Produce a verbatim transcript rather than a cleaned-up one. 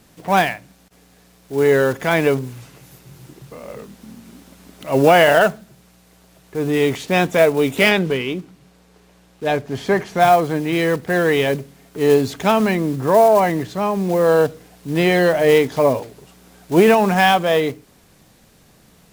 plan. We're kind of uh, aware, to the extent that we can be, that the six thousand year period is coming, drawing somewhere near a close. We don't have a